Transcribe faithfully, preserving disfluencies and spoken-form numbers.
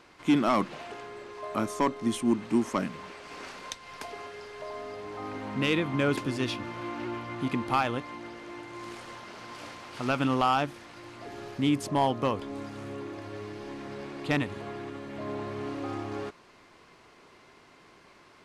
Looking out, I thought this would do fine. Native knows position. He can pilot. Eleven alive. Need small boat. Kennedy.